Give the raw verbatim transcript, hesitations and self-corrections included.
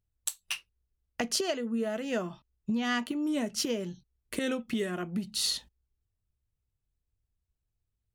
acel i wi aryo nyaka ki mia acel kelo pyera abic.